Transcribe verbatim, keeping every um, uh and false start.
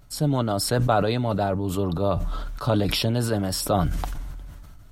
لباس مناسب برای مادربزرگا، کالکشن زمستان